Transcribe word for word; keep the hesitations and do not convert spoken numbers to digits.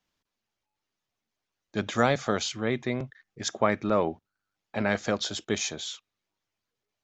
The driver's rating is quite low, and I felt suspicious.